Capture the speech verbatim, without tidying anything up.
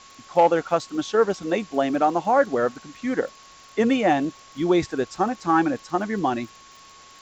call their customer service and they blame it on the hardware of the computer. In the end, you wasted a ton of time and a ton of your money